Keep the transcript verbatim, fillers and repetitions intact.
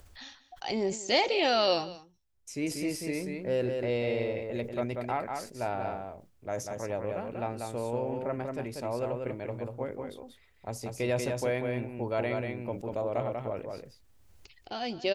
¿En serio? Sí, sí, sí. El, eh, Electronic Arts, la, la desarrolladora, lanzó un remasterizado de los primeros dos juegos. Así que ya se pueden jugar en computadoras actuales. Ay, yo